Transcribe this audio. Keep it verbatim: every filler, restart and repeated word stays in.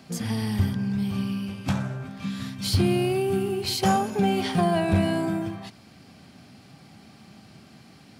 Had me. She showed me her room.